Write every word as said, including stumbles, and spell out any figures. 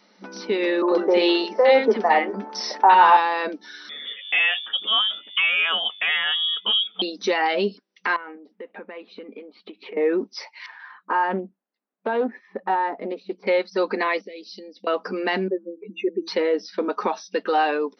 to the third event. Um, D J and the Probation Institute. Um, both uh, initiatives, organisations welcome members and contributors from across the globe